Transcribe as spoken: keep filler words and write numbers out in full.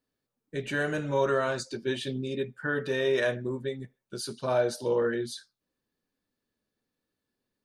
A German motorized division needed per day and moving the supplies lorries.